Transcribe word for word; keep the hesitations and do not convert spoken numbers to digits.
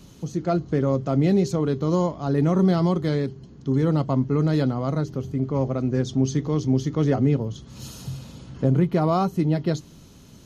musical, pero también y sobre todo al enorme amor que tuvieron a Pamplona y a Navarra estos cinco grandes músicos, músicos y amigos. Enrique Abad, Iñaki Asturias,